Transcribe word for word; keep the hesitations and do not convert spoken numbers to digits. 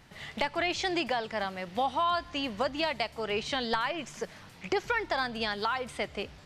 decoration की गल करा मैं, बहुत ही वधिया डेकोरेशन, लाइट्स, डिफरेंट तरह दी लाइट्स इत्थे